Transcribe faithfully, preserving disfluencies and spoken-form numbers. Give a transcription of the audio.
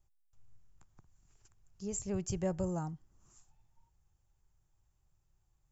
если у тебя была